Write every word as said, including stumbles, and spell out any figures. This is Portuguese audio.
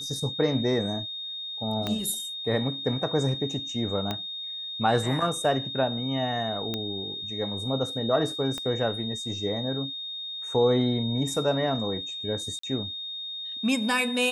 se surpreender, né? Com... Isso. Que é muito, tem muita coisa repetitiva, né? Mas uma É. série que para mim é o, digamos, uma das melhores coisas que eu já vi nesse gênero foi Missa da Meia-Noite. Tu já assistiu? Midnight